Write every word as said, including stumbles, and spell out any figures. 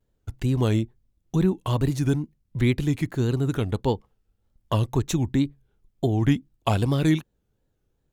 കത്തിയുമായി ഒരു അപരിചിതൻ വീട്ടിലേക്ക് കേറുന്നത് കണ്ടപ്പോ ആ കൊച്ചുകുട്ടി ഓടി അലമാരയിൽ